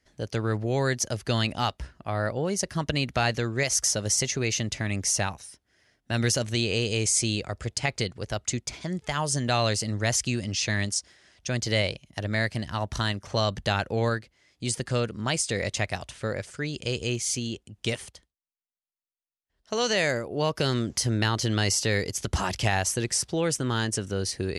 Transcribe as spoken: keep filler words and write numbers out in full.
that the rewards of going up are always accompanied by the risks of a situation turning south. Members of the A A C are protected with up to ten thousand dollars in rescue insurance. Join today at American Alpine Club dot org. Use the code Meister at checkout for a free A A C gift. Hello there. Welcome to Mountain Meister. It's the podcast that explores the minds of those who